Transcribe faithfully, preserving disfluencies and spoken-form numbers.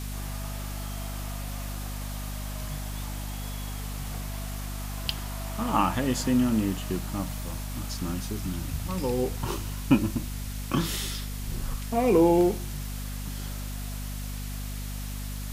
Ah, hey, seen you on YouTube. Oh, that's nice, isn't it? Hello. Hello.